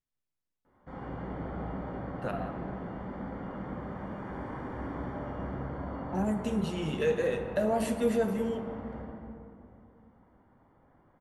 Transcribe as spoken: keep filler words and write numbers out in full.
Tá. Ah, entendi. É, é, eu acho que eu já vi um.